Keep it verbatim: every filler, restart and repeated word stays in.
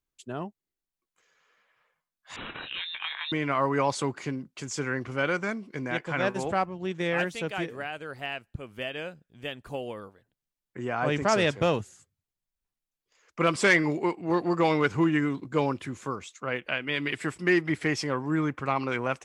No. I mean, are we also con- considering Pivetta then in that yeah, kind of role? Pavetta's probably there. I think so I'd you... rather have Pivetta than Cole Irvin. Yeah, well, I you think probably so have too. both. But I'm saying we're we're going with who you going to first, right? I mean, if you're maybe facing a really predominantly left